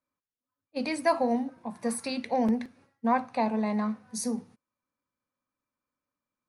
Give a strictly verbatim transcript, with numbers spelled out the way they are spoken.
It is the home of the state-owned North Carolina Zoo.